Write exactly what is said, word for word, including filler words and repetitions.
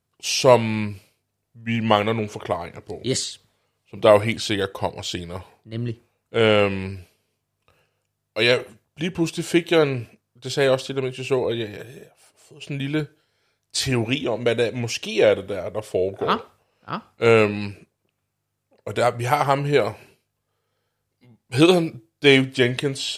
som vi mangler nogle forklaringer på. Yes. Som der jo helt sikkert kommer senere. Nemlig. Øhm, og jeg lige pludselig fik jeg en, det sagde jeg også til dig, mens jeg så, at jeg, jeg, jeg har fået sådan en lille teori om, hvad det måske er det der, der foregår. Ja. Ja. Øhm, og der, vi har ham her, hedder han Dave Jenkins,